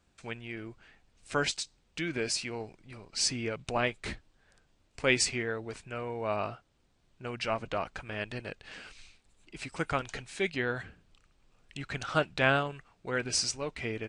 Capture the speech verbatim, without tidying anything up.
when you first do this, you'll you'll see a blank place here with no uh, no javadoc command in it. If you click on configure, you can hunt down where this is located